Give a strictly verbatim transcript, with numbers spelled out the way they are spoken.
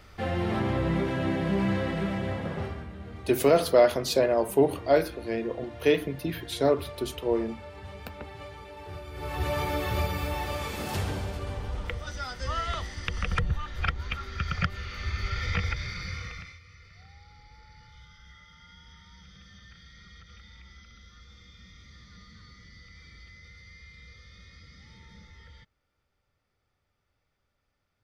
De vrachtwagens zijn al vroeg uitgereden om preventief zout te strooien.